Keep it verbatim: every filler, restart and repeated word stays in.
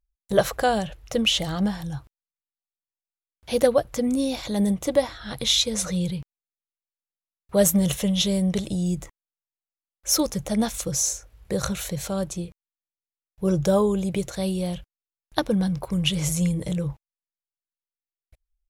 الأفكار بتمشي ع مهلة. هيدا وقت منيح لننتبه ع أشياء صغيرة، وزن الفنجان بالإيد، صوت التنفس بغرفة فاضية، والضوء اللي بيتغير قبل ما نكون جاهزين إله.